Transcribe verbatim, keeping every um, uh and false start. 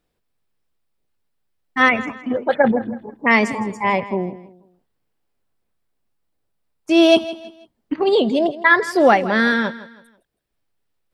ใช่ใช่คือเขาจะบุกใช่ใช่ใช่ถูกจริงผู้หญิงที่มีกล้ามสวยมาก